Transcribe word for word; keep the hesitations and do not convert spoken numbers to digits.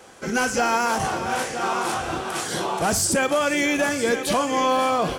назад, بسته بریدن یه تومو